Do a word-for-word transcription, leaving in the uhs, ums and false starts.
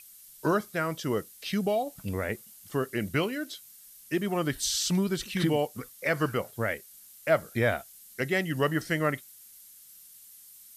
Earth down to a cue ball, right? For in billiards, it'd be one of the smoothest cue, cue ball ever built, right? Ever, yeah. Again, you rub your finger on it.